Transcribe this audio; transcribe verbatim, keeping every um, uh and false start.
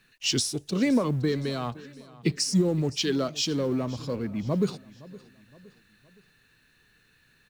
שסותרים הרבה מהאקסיומות של העולם החרדי. מה בכל?